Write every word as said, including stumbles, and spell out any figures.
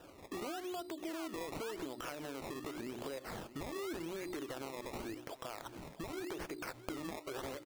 いろんなところで商品を買い物するときに、これ何に見えてるかな私とか、何として買ってるの俺